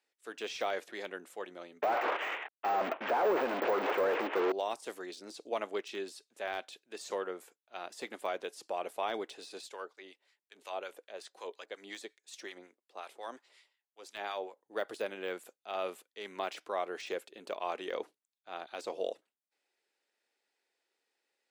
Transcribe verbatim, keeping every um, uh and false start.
for just shy of three hundred forty million bucks. Um, that was an important story, I think, for lots of reasons, one of which is that this sort of uh, signified that Spotify, which has historically been thought of as, quote, like a music streaming platform, was now representative of a much broader shift into audio uh, as a whole.